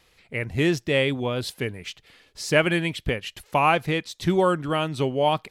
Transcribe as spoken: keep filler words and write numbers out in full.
and his day was finished. Seven innings pitched, five hits, two earned runs, a walk,